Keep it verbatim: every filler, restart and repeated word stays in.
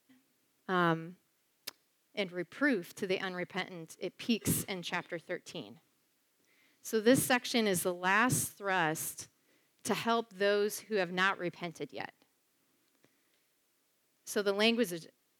um, and reproof to the unrepentant, it peaks in chapter thirteen. So this section is the last thrust to help those who have not repented yet. So the language is,